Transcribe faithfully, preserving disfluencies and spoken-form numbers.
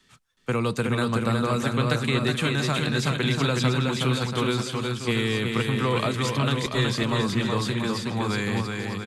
pero lo terminan matando. Haz de cuenta que, de hecho, en esa, en esa película salen muchos actores que, por ejemplo, ¿has visto una que se llama dos mil doce, que es como de